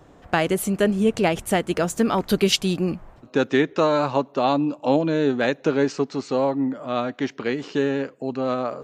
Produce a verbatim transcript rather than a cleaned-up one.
Beide sind dann hier gleichzeitig aus dem Auto gestiegen. Der Täter hat dann ohne weitere sozusagen äh, Gespräche oder